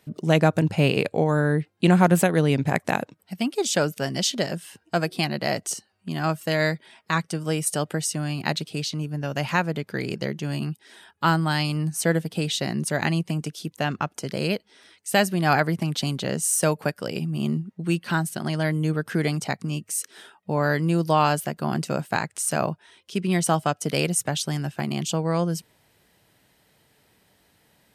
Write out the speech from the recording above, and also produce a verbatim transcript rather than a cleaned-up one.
leg up in pay? Or, you know, how does that really impact that? I think it shows the initiative of a candidate. You know, if they're actively still pursuing education, even though they have a degree, they're doing online certifications or anything to keep them up to date. Because as we know, everything changes so quickly. I mean, we constantly learn new recruiting techniques or new laws that go into effect. So keeping yourself up to date, especially in the financial world, is